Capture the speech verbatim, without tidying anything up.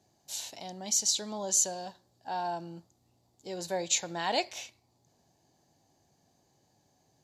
and my sister Melissa. Um, it was very traumatic.